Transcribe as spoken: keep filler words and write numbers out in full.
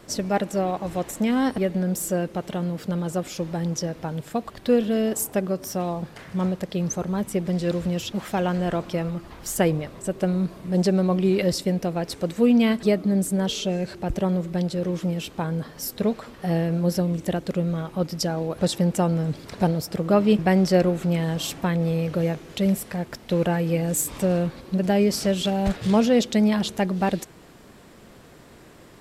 Bardzo owocnie. Jednym z patronów na Mazowszu będzie pan Fok, który z tego co mamy takie informacje będzie również uchwalany rokiem w Sejmie. Zatem będziemy mogli świętować podwójnie. Jednym z naszych patronów będzie również pan Strug. Muzeum Literatury ma oddział poświęcony panu Strugowi. Będzie również pani Gojarczyńska, która jest, wydaje się, że może jeszcze nie aż tak bardzo